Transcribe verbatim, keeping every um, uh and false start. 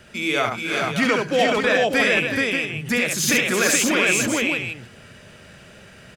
Yeah, yeah. Get up off that thing. Dance and shake and let's swing.